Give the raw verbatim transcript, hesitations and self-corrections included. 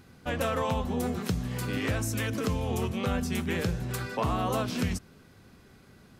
Дорогу, если трудно тебе, положись.